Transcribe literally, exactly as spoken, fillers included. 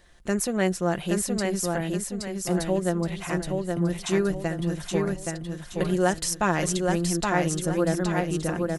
Then Sir Lancelot hastened to his friends and told them what had happened, and withdrew with them to the forest. But he left spies to bring him tidings of whatever might be done.